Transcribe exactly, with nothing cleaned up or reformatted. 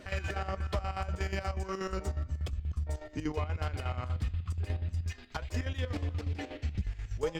As a party a world, you wanna know. I tell you, when you